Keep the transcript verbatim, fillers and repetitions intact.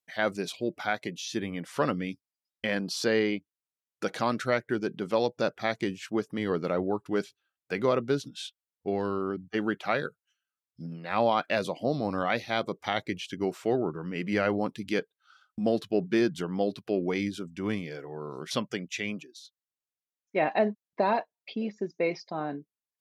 have this whole package sitting in front of me and say the contractor that developed that package with me or that I worked with, they go out of business or they retire. Now, I, as a homeowner, I have a package to go forward, or maybe I want to get multiple bids or multiple ways of doing it, or, or something changes. Yeah. And that piece is based on